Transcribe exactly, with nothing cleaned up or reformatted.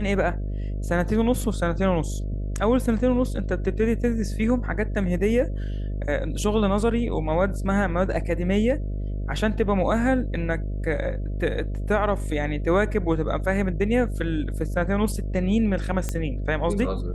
ايه بقى؟ سنتين ونص وسنتين ونص. اول سنتين ونص انت بتبتدي تدرس فيهم حاجات تمهيديه، آه، شغل نظري ومواد اسمها مواد اكاديميه، عشان تبقى مؤهل انك آه، ت- تعرف يعني تواكب وتبقى فاهم الدنيا في ال... في السنتين ونص التانيين من الخمس سنين. فاهم فهمت قصدي؟ قصدك.